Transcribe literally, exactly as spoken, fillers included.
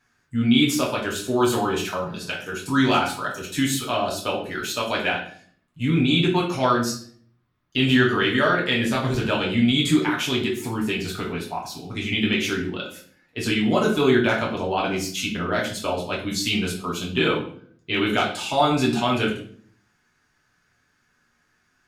You need stuff like there's four Azorius Charm in this deck. There's three Last Breath. There's two uh, Spell Pierce, stuff like that. You need to put cards into your graveyard, and it's not because of delving. You need to actually get through things as quickly as possible because you need to make sure you live. And so you want to fill your deck up with a lot of these cheap interaction spells like we've seen this person do. You know, we've got tons and tons of